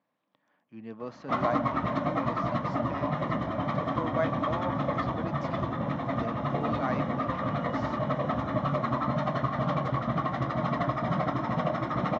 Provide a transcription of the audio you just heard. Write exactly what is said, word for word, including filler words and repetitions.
Universal life inheritance plan to provide more flexibility than whole life insurance.